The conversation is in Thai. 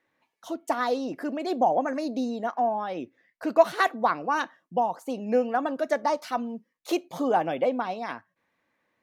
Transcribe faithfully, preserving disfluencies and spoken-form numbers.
เข้าใจคือไม่ได้บอกว่ามันไม่ดีนะออยคือก็คาดหวังว่าบอกสิ่งนึงแล้วมันก็จะได้ทำคิดเผื่อหน่อยได้ไหมอ่ะ